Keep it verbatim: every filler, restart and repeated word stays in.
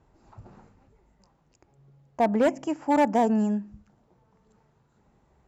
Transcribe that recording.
таблетки фурадонин